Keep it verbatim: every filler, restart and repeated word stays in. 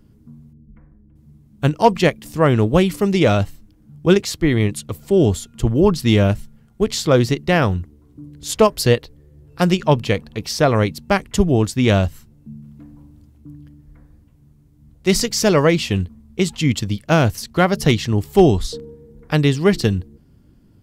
An object thrown away from the Earth will experience a force towards the Earth which slows it down, stops it, and the object accelerates back towards the Earth. This acceleration is due to the Earth's gravitational force and is written